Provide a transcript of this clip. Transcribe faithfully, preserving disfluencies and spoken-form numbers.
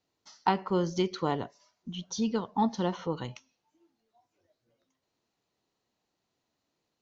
À cause des toiles du tigre hantent la forêt